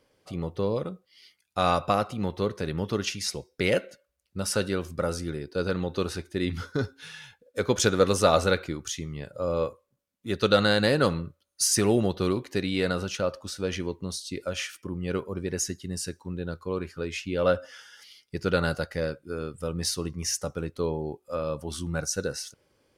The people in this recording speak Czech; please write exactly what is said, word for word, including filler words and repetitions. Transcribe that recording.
motor a pátý motor, tedy motor číslo pět, nasadil v Brazílii. To je ten motor, se kterým jako předvedl zázraky upřímně. Je to dané nejenom silou motoru, který je na začátku své životnosti až v průměru o dvě desetiny sekundy na kolo rychlejší, ale je to dané také velmi solidní stabilitou vozu Mercedes.